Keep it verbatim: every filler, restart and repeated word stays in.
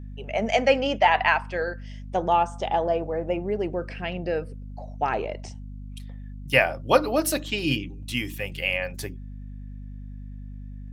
And and they need that after the loss to L A, where they really were kind of quiet. Yeah. What what's the key, do you think, Anne, to